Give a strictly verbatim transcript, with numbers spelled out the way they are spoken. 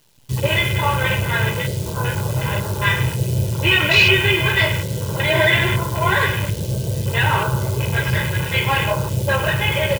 It is called Running Harley. The Amazing Women. Have you heard of it before? No. It's pretty wonderful. So what it is